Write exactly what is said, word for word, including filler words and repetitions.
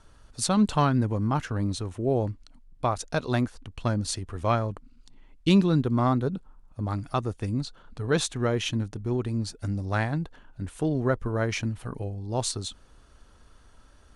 For some time there were mutterings of war, but at length diplomacy prevailed. England demanded, among other things, the restoration of the buildings and the land, and full reparation for all losses.